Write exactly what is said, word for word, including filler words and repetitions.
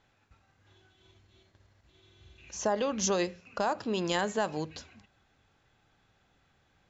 салют джой как меня зовут